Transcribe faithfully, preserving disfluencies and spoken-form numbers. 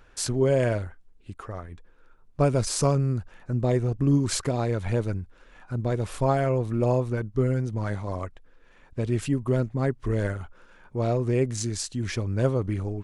"Swear," he cried, "by the sun and by the blue sky of heaven, and by the fire of love that burns my heart, that if you grant my prayer, while they exist you shall never behold